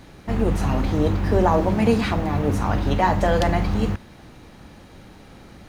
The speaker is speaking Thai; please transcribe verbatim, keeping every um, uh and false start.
ถ้าหยุดเสาร์อาทิตย์คือเราก็ไม่ได้ทำงานหยุดเสาร์อาทิตย์อะเจอกันอาทิตย์